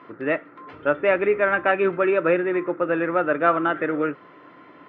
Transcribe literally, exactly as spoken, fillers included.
ಗೊತ್ತಿದೆ. ರಸ್ತೆ ಅಗಲೀಕರಣಕ್ಕಾಗಿ ಹುಬ್ಬಳ್ಳಿಯ ಭೈರದೇವಿ ಕೊಪ್ಪದಲ್ಲಿರುವ ದರ್ಗಾವನ್ನು ತೆರವುಗೊಳಿಸಿ